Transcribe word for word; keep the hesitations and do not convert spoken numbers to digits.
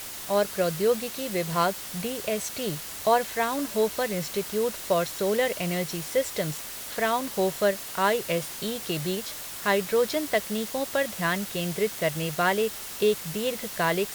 और प्रौद्योगिकी विभाग डी एस टी और Fraunhofer institute for solar energy systems Fraunhofer I S E के बीच हाइड्रोजन तकनीकों पर ध्यान केंद्रित करने वाले एक दीर्घकालिक